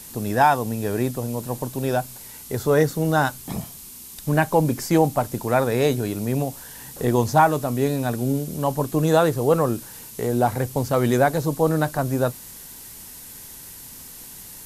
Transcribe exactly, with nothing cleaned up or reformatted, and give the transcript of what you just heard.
oportunidad, Domínguez Britos en otra oportunidad. Eso es una, una convicción particular de ellos, y el mismo eh, Gonzalo también en alguna oportunidad dice, bueno, el, eh, la responsabilidad que supone una candidatura